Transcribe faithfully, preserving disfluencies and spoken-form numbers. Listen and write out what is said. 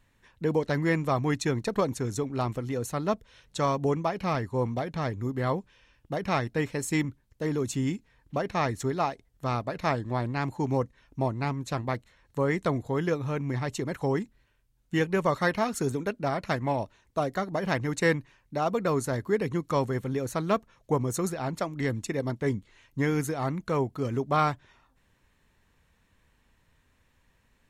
được Bộ Tài nguyên và Môi trường chấp thuận sử dụng làm vật liệu san lấp cho bốn bãi thải gồm bãi thải Núi Béo, bãi thải Tây Khe Sim, Tây Lộ Chí, bãi thải Suối Lại và bãi thải ngoài Nam khu một, mỏ Nam Tràng Bạch với tổng khối lượng hơn mười hai triệu mét khối. Việc đưa vào khai thác sử dụng đất đá thải mỏ tại các bãi thải nêu trên đã bước đầu giải quyết được nhu cầu về vật liệu san lấp của một số dự án trọng điểm trên địa bàn tỉnh như dự án cầu Cửa Lục ba.